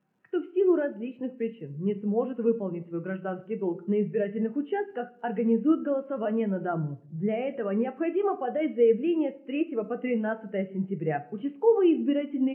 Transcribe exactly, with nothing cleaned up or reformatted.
кто в силу различных причин не сможет выполнить свой гражданский долг на избирательных участках, организует голосование на дому. Для этого необходимо подать заявление с третьего по тринадцатое сентября. Участковые избирательные